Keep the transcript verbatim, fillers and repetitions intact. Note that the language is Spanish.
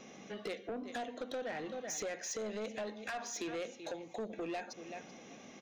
Mediante un arco toral se accede al ábside con cúpula.